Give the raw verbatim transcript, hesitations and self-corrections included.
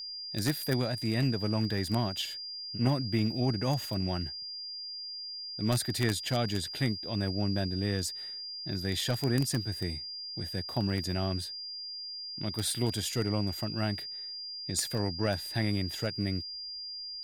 as if they were at the end of a long day's march, not being ordered off on one. The musketeers' chargers clinked on their worn bandoliers as they shuffled in sympathy with their comrades in arms. Michael Slaughter strode along the front rank, his feral breath hanging in threatening